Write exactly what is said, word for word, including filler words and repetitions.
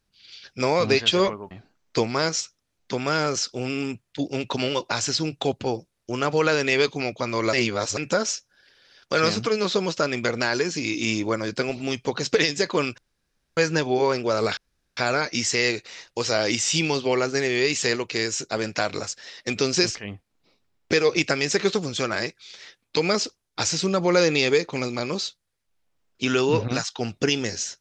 No, ¿Cómo de es ese hecho, juego? tomas, tomas un, pu- un- como un- haces un copo, una bola de nieve como cuando la ibas. Bueno, Sí, nosotros no somos tan invernales y, y, bueno, yo tengo muy poca experiencia con, pues nevó en Guadalajara y sé, o sea, hicimos bolas de nieve y sé lo que es aventarlas. Entonces, ok. pero, y también sé que esto funciona, ¿eh? Tomas, haces una bola de nieve con las manos y luego Ujú. las comprimes.